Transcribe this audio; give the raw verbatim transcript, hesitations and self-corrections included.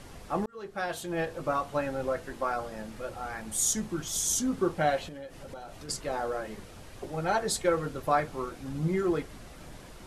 I'm really passionate about playing the electric violin, but I'm super, super passionate about this guy right here. When I discovered the Viper nearly